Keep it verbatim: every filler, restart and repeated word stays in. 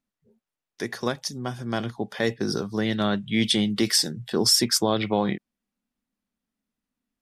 The collected mathematical papers of Leonard Eugene Dickson fill six large volumes.